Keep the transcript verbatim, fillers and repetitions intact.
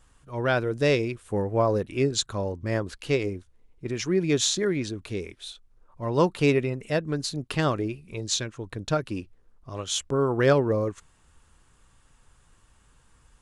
or rather they, for while it is called Mammoth Cave, it is really a series of caves, are located in Edmonson County in central Kentucky on a spur railroad